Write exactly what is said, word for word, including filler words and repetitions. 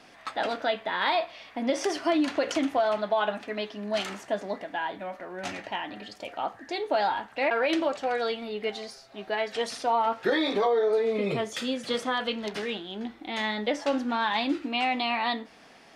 that look like that. And this is why you put tinfoil on the bottom if you're making wings, because look at that. You don't have to ruin your pan. You can just take off the tinfoil after. A rainbow tortellini that you could just, you guys just saw. Green tortellini! Because he's just having the green. And this one's mine, marinara and